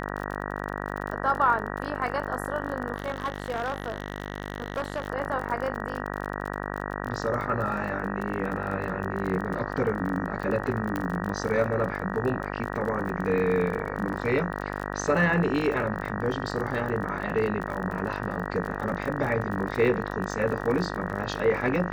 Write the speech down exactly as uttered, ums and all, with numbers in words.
طبعا في حاجات اسرار للملوخيه محدش يعرفها، الطشه بتاعتها والحاجات دي. بصراحة أنا يعني أنا يعني من أكتر الأكلات المصرية اللي أنا بحبهم أكيد طبعا الملوخية. بس أنا يعني إيه أنا ما بحبهاش بصراحة يعني مع أرانب أو مع لحمة أو كده. أنا بحب عادي الملوخية بتكون سادة خالص ما معهاش أي حاجة،